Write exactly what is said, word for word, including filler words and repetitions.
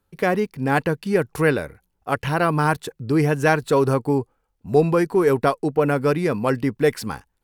आधिकारिक नाटकीय ट्रेलर अठार मार्च दुई हजार चौधको मुम्बईको एउटा उपनगरीय मल्टिप्लेक्समा